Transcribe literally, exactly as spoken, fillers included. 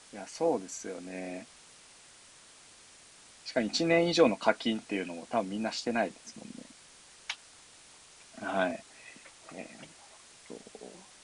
いや、そうですよね。しかもいちねん以上の課金っていうのも多分みんなしてないですもんね。はい。えー